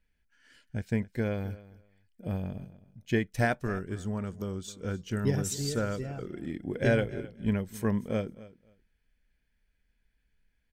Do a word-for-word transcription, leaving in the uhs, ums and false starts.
I think uh, uh, Jake Tapper is one of those uh, journalists. Yes, uh, yeah. at a, you know, from uh,